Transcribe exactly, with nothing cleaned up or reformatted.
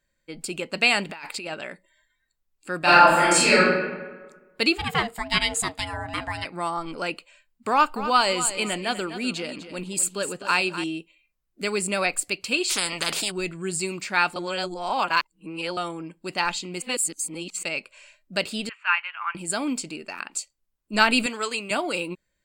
to get the band back together for Battle Frontier. But even if I'm forgetting something or remembering it wrong, like, Brock, Brock was, was in another, in another region, region when he split with Ivy. There was no expectation that he would resume travel alone with Ash and Misfits and Eastfig, but he decided on his own to do that, not even really knowing